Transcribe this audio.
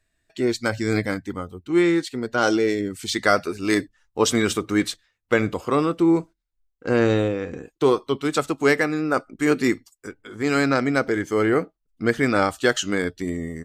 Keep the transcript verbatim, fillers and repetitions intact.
και στην αρχή δεν έκανε τίποτα το Twitch και μετά λέει φυσικά το λέει, ως συνήθως το Twitch παίρνει το χρόνο του. Ε, το, το Twitch αυτό που έκανε είναι να πει ότι δίνω ένα μήνα περιθώριο μέχρι να φτιάξουμε τη,